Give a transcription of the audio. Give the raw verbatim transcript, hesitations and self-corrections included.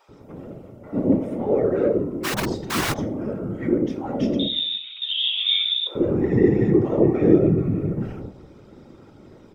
You touched.